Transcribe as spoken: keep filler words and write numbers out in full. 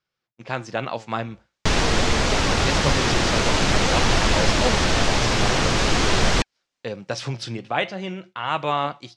und kann sie dann auf meinem jetzt kommt ähm, das funktioniert weiterhin, aber ich